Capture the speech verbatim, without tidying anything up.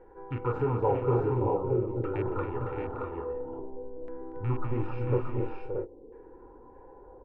e passamos ao caso do acompanhamento. No que diz respeito